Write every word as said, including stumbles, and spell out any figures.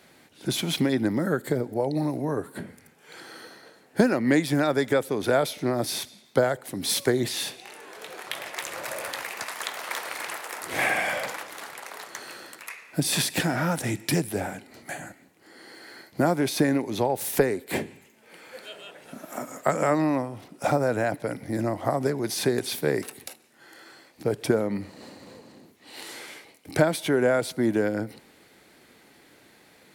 This was made in America. Why won't it work? Isn't it amazing how they got those astronauts back from space? That's just kind of how they did that, man. Now they're saying it was all fake. I, I don't know how that happened, you know, how they would say it's fake. But um, the pastor had asked me to